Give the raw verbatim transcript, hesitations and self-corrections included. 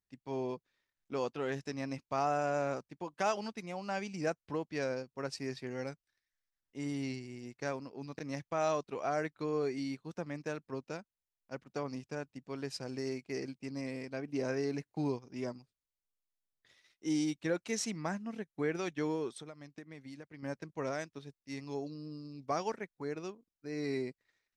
Tipo, los otros tenían espada, tipo, cada uno tenía una habilidad propia, por así decir, ¿verdad? Y cada uno, uno tenía espada, otro arco, y justamente al prota, al protagonista, tipo, le sale que él tiene la habilidad del escudo, digamos. Y creo que si más no recuerdo, yo solamente me vi la primera temporada, entonces tengo un vago recuerdo de